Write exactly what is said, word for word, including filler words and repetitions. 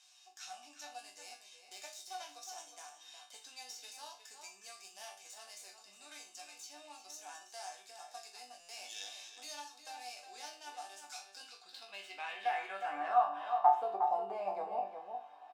강행 장관에 대해 내가 추천한 것이 아니다. 대통령실에서 그 능력이나 대선에서의 공로를 인정해 채용한 것으로 안다. 이렇게 답하기도 했는데 우리나라 속담에 오얏나 말에서 가끔도 고쳐매지 말라 이러잖아요. 앞서도 건대의 경우